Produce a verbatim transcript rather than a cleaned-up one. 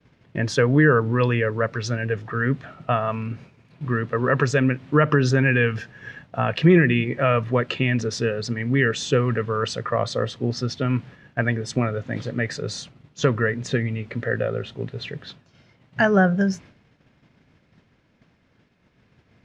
And so we are really a representative group, um, group, a represent, representative uh, community of what Kansas is. I mean, we are so diverse across our school system. I think that's one of the things that makes us so great and so unique compared to other school districts. I love those